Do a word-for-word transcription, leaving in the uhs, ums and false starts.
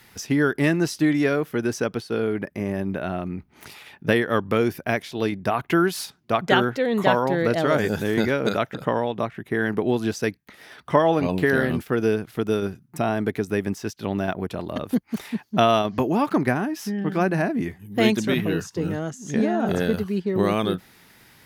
here in the studio for this episode, and um, they are both actually doctors. Doctor Doctor and Carl, Doctor that's Ellis. Right. There you go, Doctor Carl, Doctor Karen. But we'll just say Carl and Carl Karen, Karen for the for the time because they've insisted on that, which I love. uh, but welcome, guys. Yeah. We're glad to have you. Thanks Great to for be hosting here. us. Yeah, yeah it's yeah. good to be here. We're with honored. You.